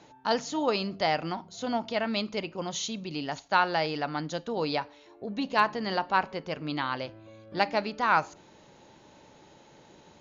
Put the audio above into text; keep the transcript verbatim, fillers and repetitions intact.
Al suo interno sono chiaramente riconoscibili la stalla e la mangiatoia, ubicate nella parte terminale. La cavità